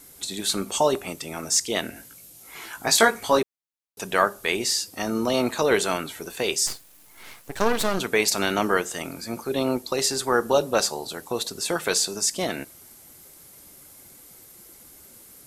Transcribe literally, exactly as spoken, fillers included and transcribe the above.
to do some poly painting on the skin. I start poly painting with a dark base and lay in color zones for the face. The color zones are based on a number of things, including places where blood vessels are close to the surface of the skin.